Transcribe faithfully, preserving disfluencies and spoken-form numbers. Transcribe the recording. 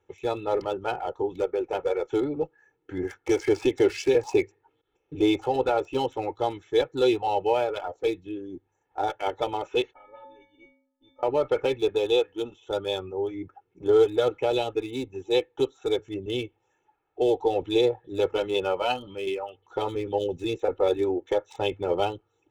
fonctionne normalement à cause de la belle température. Là. Puis, qu'est-ce que c'est que je sais? C'est que les fondations sont comme faites. Là, ils vont avoir à, faire du, à, à commencer à l'enrayer. Il va y avoir peut-être le délai d'une semaine. Oui. Le, leur calendrier disait que tout serait fini au complet le premier novembre, mais on, comme ils m'ont dit, ça peut aller au quatre cinq novembre.